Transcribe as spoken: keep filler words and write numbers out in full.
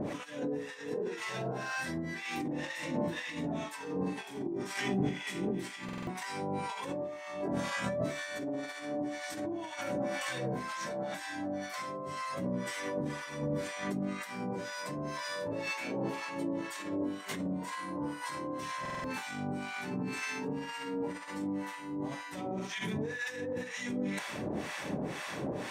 A tarde veio